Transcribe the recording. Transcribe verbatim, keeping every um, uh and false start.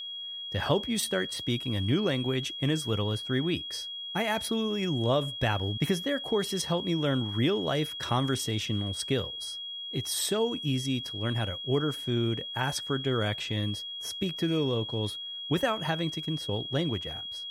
to help you start speaking a new language in as little as three weeks. I absolutely love Babbel because their courses help me learn real-life conversational skills. It's so easy to learn how to order food, ask for directions, speak to the locals, without having to consult language apps.